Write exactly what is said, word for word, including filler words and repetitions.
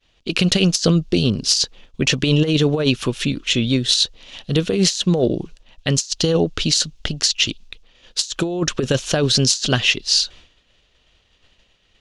It contains some beans, which have been laid away for future use, and a very small and stale piece of pig's cheek, scored with a thousand slashes.